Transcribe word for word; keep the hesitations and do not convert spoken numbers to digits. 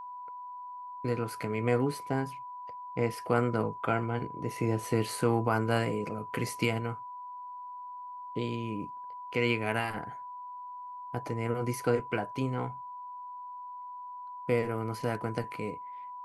de los que a mí me gustan es cuando Cartman decide hacer su banda de rock cristiano y quiere llegar a, a tener un disco de platino, pero no se da cuenta que